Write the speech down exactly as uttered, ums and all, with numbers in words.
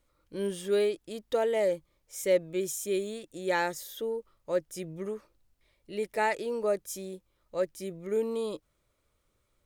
Nzoe itole sebesiyei yasu otiblu lika ingoti otibluni